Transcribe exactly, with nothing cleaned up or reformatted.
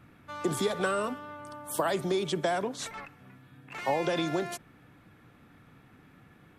In Vietnam, five major battles, all that he went through.